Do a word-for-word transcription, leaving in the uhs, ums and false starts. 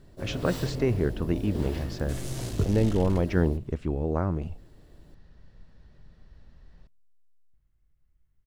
"I should like to stay here till the evening," I said, "and then go on my journey, if you will allow me."